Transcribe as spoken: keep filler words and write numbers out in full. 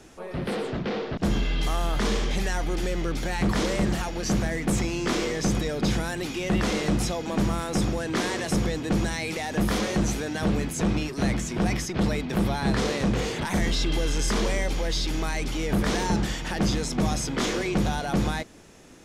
Uh, and I remember back when I was thirteen years, still trying to get it in. Told my moms one night I spent the night at a friend's. Then I went to meet Lexi. Lexi played the violin. I heard she was a square, but she might give it up. I just bought some tree, thought I might